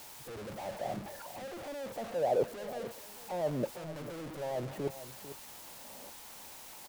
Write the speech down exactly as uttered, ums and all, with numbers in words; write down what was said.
about them. I just kind of stuff like that. It feels like um, I'm really drawn to